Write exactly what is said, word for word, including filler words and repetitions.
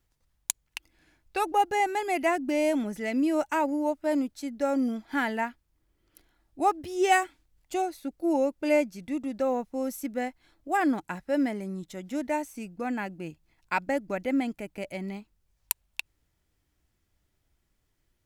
Togbɔ be memiɖagbee moslemiwo awu woƒe ŋutidɔnu hã la, wobia tso sukuwo kple dziɖuɖudɔwɔƒewo si be woanɔ aƒe me le nyitsɔdzoɖa si gbɔna gbe abe gbɔɖemeŋkeke ene.